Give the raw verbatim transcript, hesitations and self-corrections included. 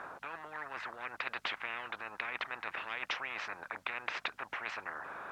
Fillmore was wanted to found an indictment of high treason against the prisoner.